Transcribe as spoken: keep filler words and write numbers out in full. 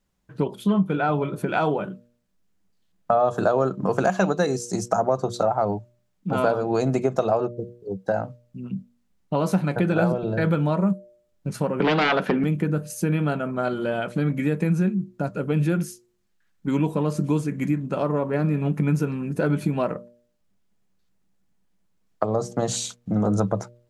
تقصدهم في الاول في الاول. اه في الاول وفي الاخر بدأ يست- يستعبطوا بصراحة و... وفي اه. واند جيم طلعوا له توب وبتاع. مم. خلاص احنا كان في كده لازم الاول. نتقابل مرة، نتفرج لنا على فيلمين كده في السينما لما الافلام الجديدة تنزل بتاعت افنجرز. بيقولوا خلاص الجزء الجديد ده قرب، يعني ممكن ننزل نتقابل فيه مرة. خلصت ماشي نبقى نظبطها.